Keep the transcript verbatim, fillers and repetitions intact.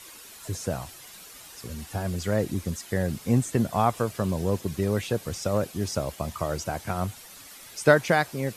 to sell. So when the time is right, you can secure an instant offer from a local dealership or sell it yourself on cars dot com. Start tracking your